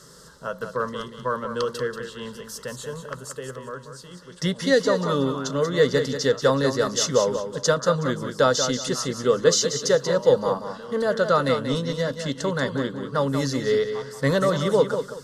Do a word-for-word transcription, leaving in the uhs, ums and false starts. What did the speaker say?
Uh, the Burma, Burma military regime's extension of the state of emergency. D P A ကြောင့်မလို့ကျွန်တော်တို့ရဲ့ရည်တည်ချက်ပြောင်းလဲစရာမရှိပါဘူးအကြမ်းဖက်မှုတွေကိုတာရှည်ဖြစ်စေပြီးတော့လက်ရှိအကြက်တဲပေါ်မှာမြင့်မြတ်တတနဲ့ငြိမ်းချမ်းအဖြစ်ထုတ်နိုင်မှုတွေကိုနှောင့်နှေးစေတဲ့နိုင်ငံတော်ရေးပေါ်